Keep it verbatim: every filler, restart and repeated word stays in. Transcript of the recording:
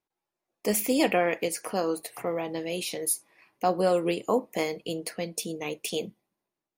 The theatre is closed for renovations, but will reopen in twenty nineteen.